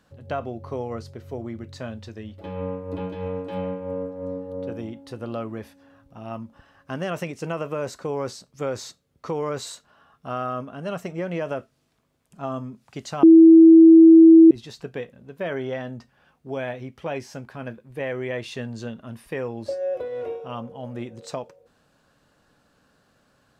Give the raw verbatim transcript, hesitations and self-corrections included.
a double chorus before we return to the to the to the low riff, um, and then I think it's another verse chorus verse chorus, um, and then I think the only other um, guitar is just a bit at the very end where he plays some kind of variations and, and fills um, on the the top.